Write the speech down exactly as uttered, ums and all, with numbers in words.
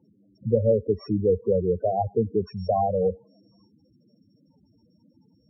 the hope of C J Frederick. I think it's vital